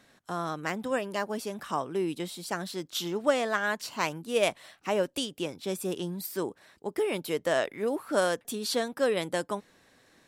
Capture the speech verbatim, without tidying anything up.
呃，蛮多人应该会先考虑，就是像是职位啦、产业还有地点这些因素。我个人觉得，如何提升个人的工